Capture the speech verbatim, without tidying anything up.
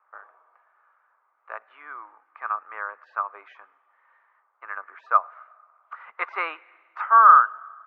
that you cannot merit salvation in and of yourself. It's a turn